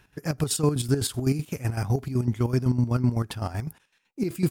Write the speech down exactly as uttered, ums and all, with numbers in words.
episodes this week, and I hope you enjoy them one more time. If you